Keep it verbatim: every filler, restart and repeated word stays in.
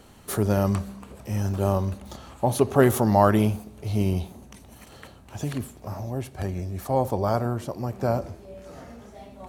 for them. And um, also pray for Marty. He, I think he, oh, where's Peggy? Did he fall off a ladder or something like that?